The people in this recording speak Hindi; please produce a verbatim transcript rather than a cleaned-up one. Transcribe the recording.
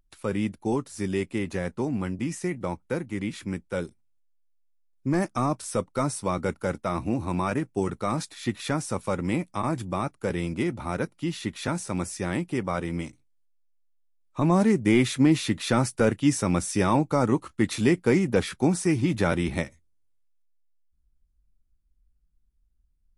फरीदकोट जिले के जैतो मंडी से डॉक्टर गिरीश मित्तल। मैं आप सबका स्वागत करता हूं हमारे पॉडकास्ट शिक्षा सफर में। आज बात करेंगे भारत की शिक्षा समस्याएं के बारे में। हमारे देश में शिक्षा स्तर की समस्याओं का रुख पिछले कई दशकों से ही जारी है।